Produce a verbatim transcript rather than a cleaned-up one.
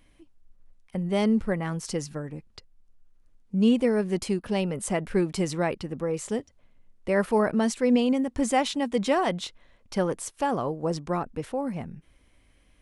and then pronounced his verdict. Neither of the two claimants had proved his right to the bracelet, therefore it must remain in the possession of the judge till its fellow was brought before him.